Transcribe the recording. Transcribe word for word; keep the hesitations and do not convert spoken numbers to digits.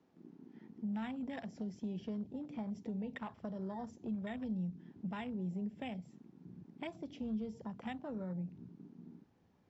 Neither association intends to make up for the loss in revenue by raising fares, as the changes are temporary.